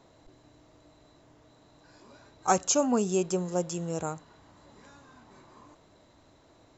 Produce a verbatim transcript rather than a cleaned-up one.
о чем мы едем владимира